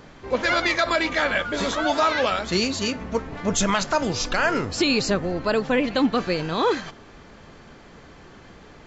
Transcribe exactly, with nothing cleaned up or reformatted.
La teva amiga americana, vés a saludar-la. Sí, sí, pot, potser m'està buscant. Sí, segur, per oferir-te un paper, no?